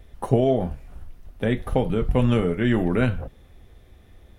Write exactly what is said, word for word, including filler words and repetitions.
K. De kodde på nøre jorde.